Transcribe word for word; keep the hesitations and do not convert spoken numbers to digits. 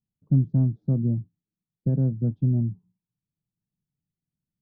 Jestem sam w sobie, teraz zaczynam.